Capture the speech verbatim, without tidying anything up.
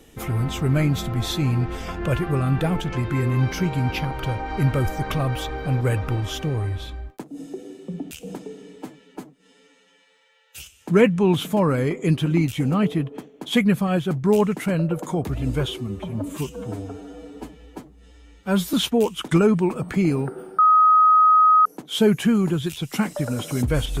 Influence remains to be seen, but it will undoubtedly be an intriguing chapter in both the club's and Red Bull's stories. Red Bull's foray into Leeds United signifies a broader trend of corporate investment in football. As the sport's global appeal, so too does its attractiveness to investors.